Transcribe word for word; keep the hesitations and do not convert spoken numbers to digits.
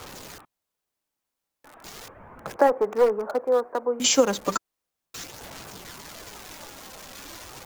Кстати, Джой, я хотела с тобой еще раз поговорить.